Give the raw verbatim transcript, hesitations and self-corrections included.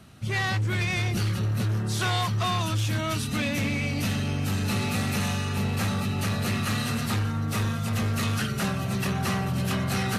Can't drink, so ocean spray.